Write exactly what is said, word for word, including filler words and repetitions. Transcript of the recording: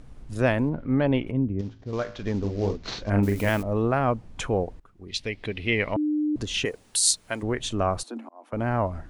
Then many Indians collected in the woods and began a loud talk which they could hear on the ships, and which lasted half an hour.